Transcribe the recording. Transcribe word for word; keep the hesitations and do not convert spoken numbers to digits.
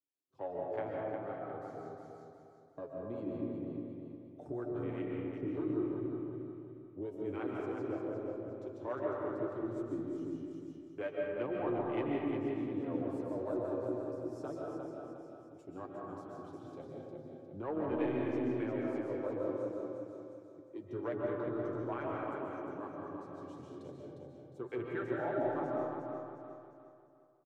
called practice of meeting, coordinating with United Systems to target particular speech that no one of any of these emails alleges is cited, which would not constitute. No one in any of these emails alleges it directly encourages violence, which would not constitute. So it appears that all the time